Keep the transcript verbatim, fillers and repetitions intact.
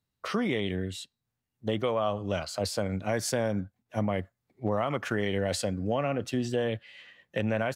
creators, they go out less. I send, I send, I'm like, where I'm a creator, I send one on a Tuesday, and then I